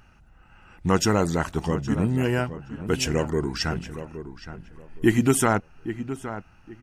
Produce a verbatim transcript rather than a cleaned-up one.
ناچار از رخت خواب بیرون میایم و چراغ را روشن میکنم. یکی دو ساعت